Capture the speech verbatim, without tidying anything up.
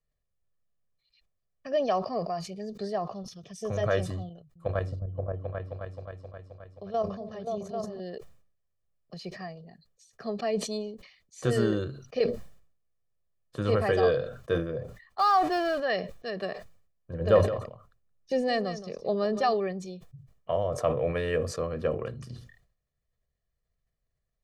它跟遥控有关系，但是不是遥控车，它是在天空的。空拍机，空拍，空拍，空拍，空拍，空拍，空拍，空拍。我不知道空拍机是不是，我去看一下。空拍机就是可以，就是会飞的，对对对。哦，对对对对对。你们叫什么？就是那种东西，我们叫无人机。哦，差不多，我们也有时候会叫无人机。